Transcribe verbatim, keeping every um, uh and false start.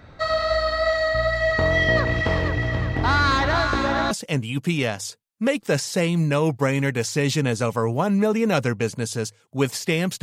And U P S. Make the same no-brainer decision as over one million other businesses with Stamps.